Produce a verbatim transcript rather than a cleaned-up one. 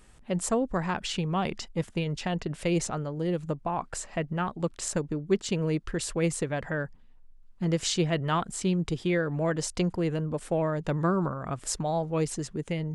And so perhaps she might, if the enchanted face on the lid of the box had not looked so bewitchingly persuasive at her, and if she had not seemed to hear more distinctly than before the murmur of small voices within,